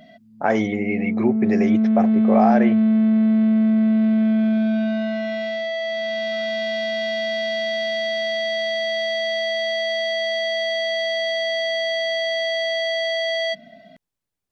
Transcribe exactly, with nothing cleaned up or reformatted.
Hai dei gruppi, delle hit particolari?